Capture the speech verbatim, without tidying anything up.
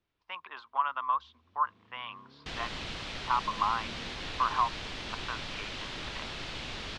I think is one of the most important things that needs to be top of mind for health associations today.